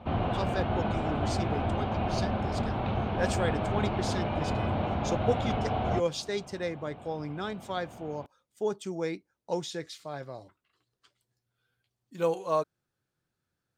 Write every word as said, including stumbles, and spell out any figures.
Puffet Booking, you'll receive a twenty percent discount. That's right, a twenty percent discount. So book your, t- your stay today by calling nine five four, four two eight, oh six five oh. You know, uh,